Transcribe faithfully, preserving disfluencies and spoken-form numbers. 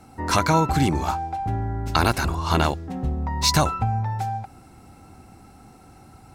カカオクリームはあなたの鼻を、舌を